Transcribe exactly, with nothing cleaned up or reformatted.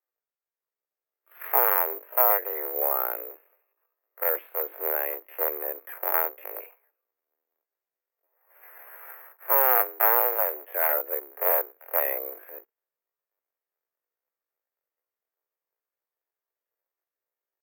Psalm thirty-one, verses nineteen and twenty. How abundant are the good things